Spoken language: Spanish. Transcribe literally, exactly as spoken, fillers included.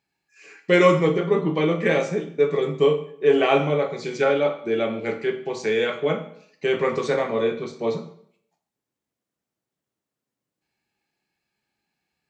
Pero ¿no te preocupa lo que hace de pronto el alma, la conciencia de la, de la mujer que posee a Juan, que de pronto se enamore de tu esposa?